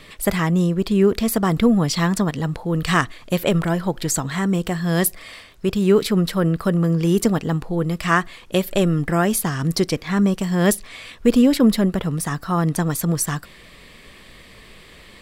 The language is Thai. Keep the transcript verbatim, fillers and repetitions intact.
สถานีวิทยุเทศบาลทุ่งหัวช้างจังหวัดลำพูนค่ะ เอฟ เอ็ม หนึ่งร้อยหกจุดสองห้า เมกะเฮิรตซ์วิทยุชุมชนคนเมืองลี้จังหวัดลำพูนนะคะ เอฟ เอ็ม หนึ่งร้อยสามจุดเจ็ดห้า เมกะเฮิรตซ์วิทยุชุมชนปฐมสาครจังหวัดสมุทรสาคร